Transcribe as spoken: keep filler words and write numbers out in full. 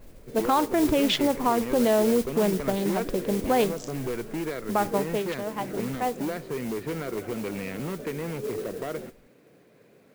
The confrontation of Hard-to-Know with Gwynplaine had taken place. Barkilphedro had been present.